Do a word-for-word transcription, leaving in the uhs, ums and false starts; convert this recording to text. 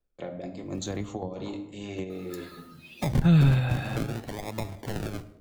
Potrebbe anche mangiare fuori e